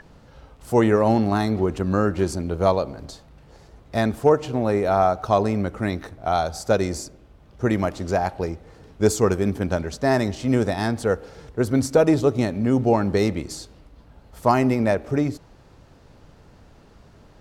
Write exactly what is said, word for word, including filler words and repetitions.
for your own language emerges in development. And fortunately, uh, Colleen McCrink uh, studies pretty much exactly this sort of infant understanding. She knew the answer. There's been studies looking at newborn babies, finding that pretty